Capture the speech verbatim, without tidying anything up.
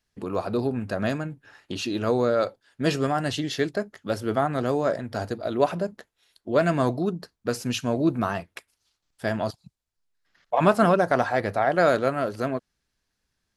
يبقوا لوحدهم تماما، يشيل اللي هو مش بمعنى شيل شيلتك، بس بمعنى اللي هو انت هتبقى لوحدك وانا موجود بس مش موجود معاك. فاهم قصدي؟ وعامة هقول لك على حاجة، تعالى اللي انا زي ما